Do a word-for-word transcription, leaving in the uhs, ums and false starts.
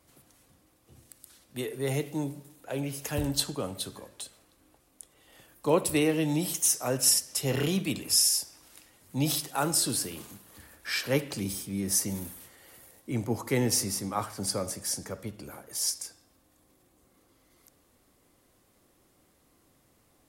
Wir, wir hätten eigentlich keinen Zugang zu Gott. Gott wäre nichts als terribilis, nicht anzusehen, schrecklich, wie es in, im Buch Genesis im achtundzwanzigsten Kapitel heißt.